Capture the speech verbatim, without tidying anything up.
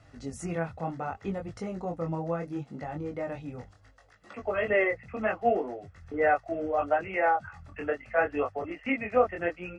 Al Jazeera kwamba ina vitengo vya mauaji ndani ya idara hiyo. Tuko na ile tume huru ya kuangalia utendaji kazi wa polisi. Hivi vyote